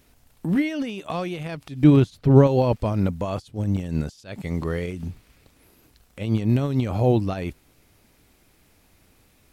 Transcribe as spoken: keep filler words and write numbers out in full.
really all you have to do is throw up on the bus when you're in the second grade and you've known your whole life